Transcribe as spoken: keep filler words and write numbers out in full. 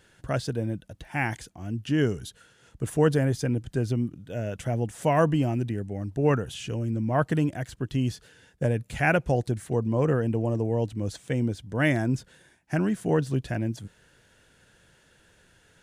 unprecedented attacks on Jews. But Ford's anti-Semitism uh, traveled far beyond the Dearborn borders, showing the marketing expertise that had catapulted Ford Motor into one of the world's most famous brands. Henry Ford's lieutenants